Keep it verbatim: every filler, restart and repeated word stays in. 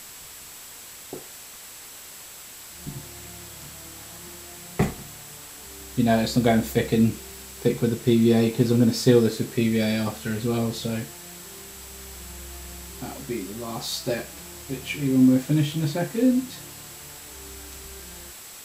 You know, it's not going thick and thick with the P V A because I'm going to seal this with P V A after as well, so that'll be the last step, literally when we're finished in a second.